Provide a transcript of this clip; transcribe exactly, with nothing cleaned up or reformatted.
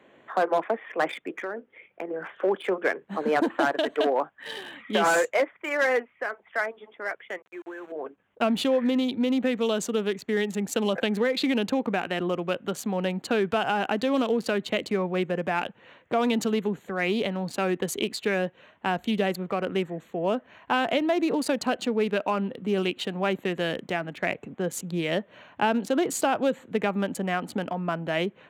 home office slash bedroom, and there are four children on the other side of the door. Yes. So if there is some strange interruption, you were warned. I'm sure many many people are sort of experiencing similar things. We're actually going to talk about that a little bit this morning too, but uh, I do want to also chat to you a wee bit about going into level three and also this extra uh, few days we've got at level four, uh, and maybe also touch a wee bit on the election way further down the track this year. Um, so let's start with the government's announcement on Monday